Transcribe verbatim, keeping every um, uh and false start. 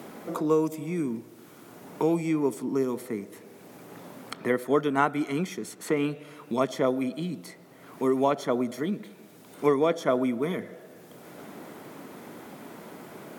clothe you, O you of little faith. Therefore do not be anxious, saying, what shall we eat? Or what shall we drink? Or what shall we wear?